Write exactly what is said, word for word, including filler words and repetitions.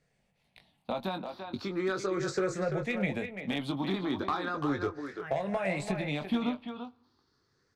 Zaten İkinci Dünya Savaşı sırasında bu değil miydi? Mevzu bu değil miydi? Aynen buydu. Almanya istediğini yapıyordu.